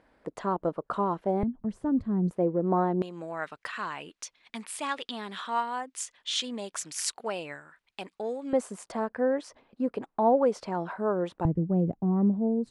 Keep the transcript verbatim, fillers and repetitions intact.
the top of a coffin, or sometimes they remind me more of a kite. And Sally Ann Hod's, she makes them square. And old Missus Tucker's, you can always tell hers by the way the armholes